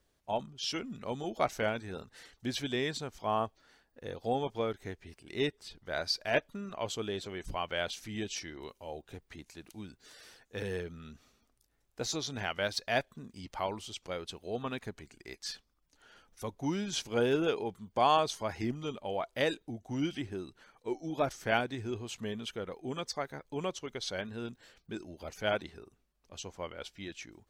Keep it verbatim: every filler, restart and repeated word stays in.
om synden, om uretfærdigheden. Hvis vi læser fra øh, Romerbrevet kapitel et, vers atten, og så læser vi fra vers fireogtyve og kapitlet ud. Øhm, der står sådan her, vers atten i Paulus' brev til Romerne kapitel et. For Guds vrede åbenbares fra himlen over al ugudelighed og uretfærdighed hos mennesker, der undertrykker, undertrykker sandheden med uretfærdighed. Og så fra vers fireogtyve.